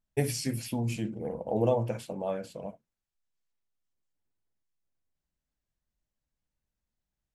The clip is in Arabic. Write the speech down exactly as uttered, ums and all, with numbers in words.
نفسي في سوشي، عمرها ما تحصل معايا الصراحة.